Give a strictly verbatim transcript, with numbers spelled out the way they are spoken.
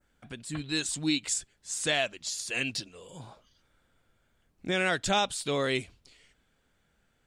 Happened to this week's Savage Sentinel. And in our top story,